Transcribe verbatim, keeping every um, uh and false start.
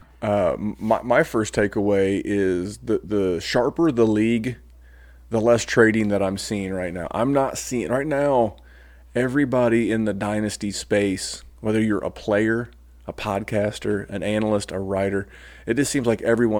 Uh, my my first takeaway is the the sharper the league, the less trading that I'm seeing right now. I'm not seeing right now. Everybody in the dynasty space, whether you're a player, a podcaster, an analyst, a writer, it just seems like everyone